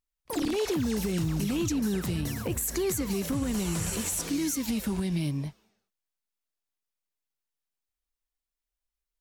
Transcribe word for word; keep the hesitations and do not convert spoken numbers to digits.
Lady Moving. Lady Moving. Exclusively for women. Exclusively for women.